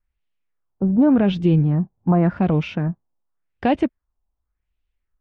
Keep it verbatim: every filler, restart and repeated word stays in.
С днем рождения, моя хорошая. Катя